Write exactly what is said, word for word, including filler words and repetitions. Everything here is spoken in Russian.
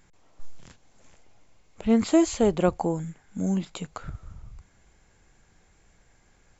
принцесса и дракон мультик